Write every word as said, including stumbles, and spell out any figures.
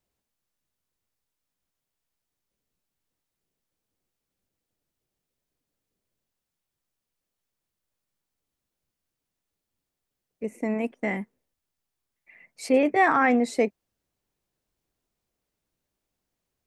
Kesinlikle. Şeyi de aynı şey.